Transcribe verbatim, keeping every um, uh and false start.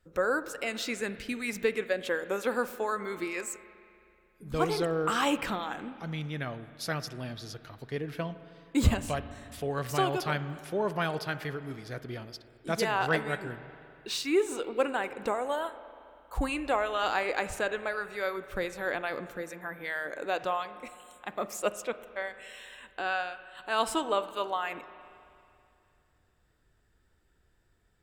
Burbs, and she's in Pee-wee's Big Adventure. Those are her four movies. Those what an are icon. I mean, you know, Silence of the Lambs is a complicated film. Yes. But four of my so all-time four of my all-time favorite movies, I have to be honest. That's yeah, a great I mean, record. She's what an icon. Darla, Queen Darla, I, I said in my review I would praise her, and I am praising her here. That dong, I'm obsessed with her. Uh, I also loved the line,